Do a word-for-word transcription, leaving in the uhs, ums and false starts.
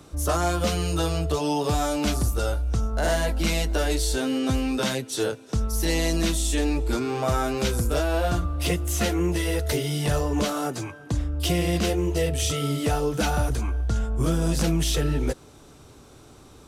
Сағындым толғаңызды, әкетай шыныңды айтшы, сен үшін кім маңызды? Кетсем де қия алмадым, келем деп жиі алдадым, өзім шілмін.